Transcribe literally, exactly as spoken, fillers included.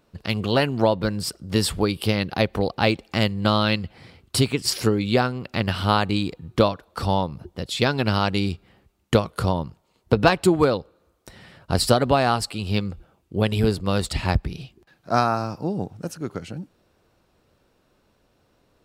and Glenn Robbins this weekend, April eighth and ninth. Tickets through young and hardy dot com. That's young and hardy dot com. But back to Will. I started by asking him when he was most happy. Uh, oh, that's a good question.